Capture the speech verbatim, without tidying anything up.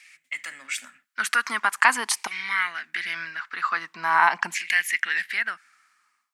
Это нужно. Ну, что-то мне подсказывает, что мало беременных приходит на консультации к логопеду.